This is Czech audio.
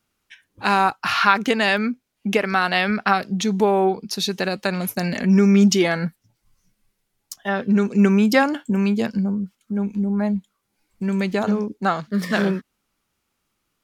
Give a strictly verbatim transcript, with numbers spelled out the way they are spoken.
a Hagenem, Germánem a Jubou, což je teda tenhle ten Numidian. Uh, nu, Numidian? Numidian? Num, num, numen? Numidian? No, nevím.